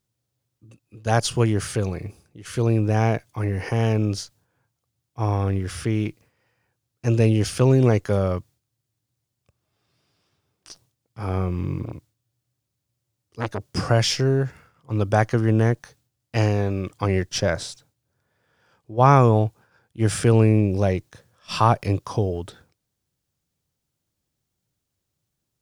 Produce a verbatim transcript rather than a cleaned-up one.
That's what you're feeling. You're feeling that on your hands, on your feet, and then you're feeling like a um like a pressure on the back of your neck and on your chest, while you're feeling like hot and cold.